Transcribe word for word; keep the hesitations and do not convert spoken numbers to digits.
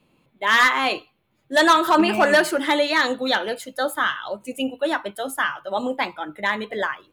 ได้แล้วน้องเขามีคนเลือกชุดให้หรือยังกูอยากเลือกชุดเจ้าสาวจริงๆกูก็อยากเป็นเจ้าสาวแต่ว่ามึงแต่งก่อนก็ได้ไม่เป็นไร